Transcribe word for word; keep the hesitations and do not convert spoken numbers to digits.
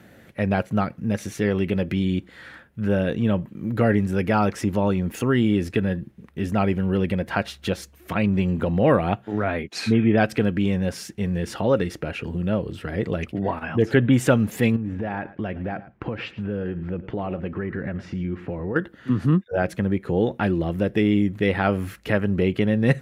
and that's not necessarily going to be the, you know, Guardians of the Galaxy Volume three is going to, is not even really going to touch just finding Gamora. Right. Maybe that's going to be in this, in this holiday special. Who knows, right? Like, wild. There could be some things that, like, that push the, the plot of the greater M C U forward. Mm-hmm. So that's going to be cool. I love that they, they have Kevin Bacon in it.